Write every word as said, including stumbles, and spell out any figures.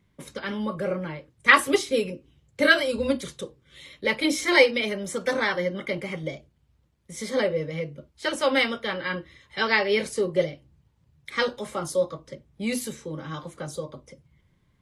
أنا ما قرناي تعس مش هيك ترى يقوم مجرتو لكن شلي ما هاد مصدر هذا هاد مركان كهلا بس شلي بيبه هاد شل سو ما مركان أن حوجا يرسو قلة هل قفان سوق قبته يوسفون ها قف كان سوق قبته